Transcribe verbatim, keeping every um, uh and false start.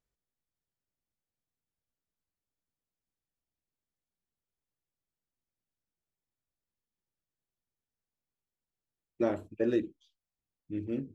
Claro, de ley. Ujú.